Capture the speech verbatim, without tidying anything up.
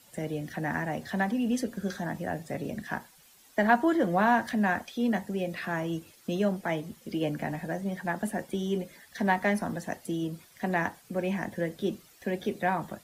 จะเรียนคณะอะไรคณะที่ดีที่สุดก็คือคณะที่เราจะเรียนค่ะแต่ถ้าพูดถึงว่าคณะที่นักเรียนไทยนิยมไปเรียนกันนะคะก็จะมีคณะภาษาจีนคณะการสอนภาษาจีนคณะบริหารธุรกิจธุรกิจระหว่าง